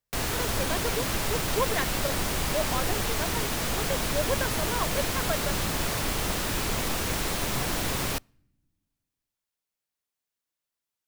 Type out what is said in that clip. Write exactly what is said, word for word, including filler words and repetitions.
ସେବା ଯୋଗୁଁ ମୁଁ ଖୁବ୍ ରାଗିଗଲି ଓ ଅର୍ଡର ଦେବା ପାଇଁ ମୋତେ ବହୁତ ସମୟ ଅପେକ୍ଷା କରିବାକୁ